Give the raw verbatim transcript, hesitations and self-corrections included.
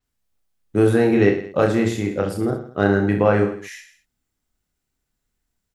Göz rengiyle acı eşiği arasında aynen bir bağ yokmuş.